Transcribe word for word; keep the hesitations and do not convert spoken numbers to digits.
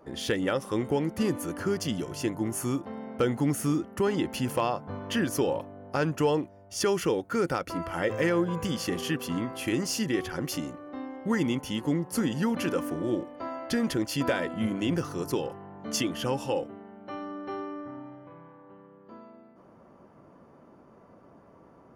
沈阳恒光电子科技有限公司，本公司专业批发、制作、安装、销售各大品牌 L E D 显示屏全系列产品，为您提供最优质的服务，真诚期待与您的合作，请稍后。